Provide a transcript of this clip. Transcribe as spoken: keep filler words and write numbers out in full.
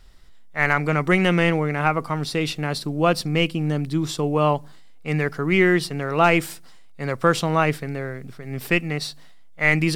And I'm going to bring them in. We're going to have a conversation as to what's making them do so well in their careers, in their life, in their personal life, in their in fitness. And these